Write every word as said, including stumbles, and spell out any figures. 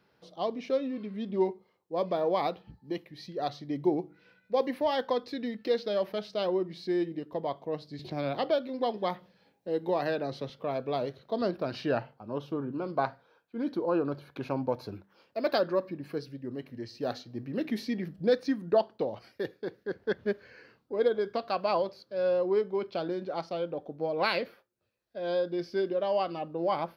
I'll be showing you the video word by word, make you see as they go. But before I continue, in case that your first time will be say you come across this channel, I beg you uh, go ahead and subscribe, like, comment and share, and also remember you need to on your notification button. And make I drop you the first video, make you the see as they be, make you see the native doctor. Whether they talk about uh, we go challenge Asare Dokubo live. Uh, they say the other one at the W A F.